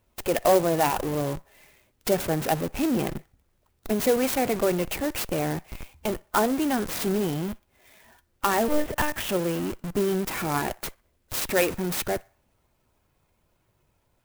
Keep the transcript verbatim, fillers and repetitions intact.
get over that little difference of opinion. And so we started going to church there, and unbeknownst to me, I was actually being taught straight from Scripture.